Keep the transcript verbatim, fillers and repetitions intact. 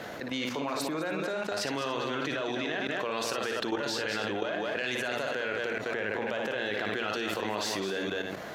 di Formula Student. Siamo venuti da Udine con la nostra vettura Serena due, realizzata per, per, per competere nel campionato di Formula Student.